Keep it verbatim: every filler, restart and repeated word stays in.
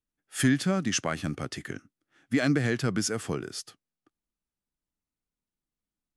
Filter, die speichern Partikel. Wie ein Behälter, bis er voll ist.